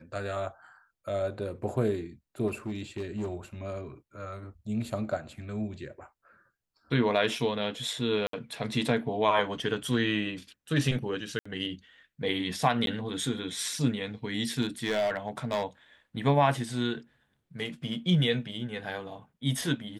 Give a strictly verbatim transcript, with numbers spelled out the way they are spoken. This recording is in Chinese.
大家呃的不会做出一些有什么呃影响感情的误解吧。对我来说呢，就是长期在国外，我觉得最最辛苦的就是每每三年或者是四年回一次家，然后看到你爸爸其实每比一年比一年还要老，一次比一